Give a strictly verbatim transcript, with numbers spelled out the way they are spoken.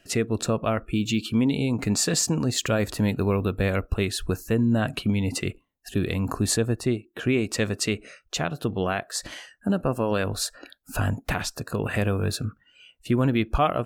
tabletop R P G community and consistently strive to make the world a better place within that community through inclusivity, creativity, charitable acts, and above all else, fantastical heroism. If you want to be part of